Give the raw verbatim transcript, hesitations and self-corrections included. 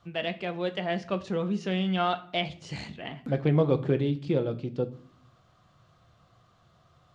emberekkel volt ehhez kapcsoló viszonya egyszerre. Meg hogy maga köré kialakított